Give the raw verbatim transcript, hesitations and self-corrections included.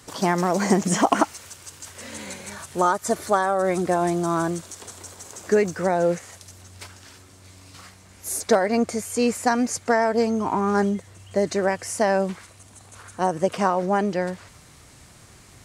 camera lens off. Lots of flowering going on. Good growth. Starting to see some sprouting on the direct sow of the Cal Wonder.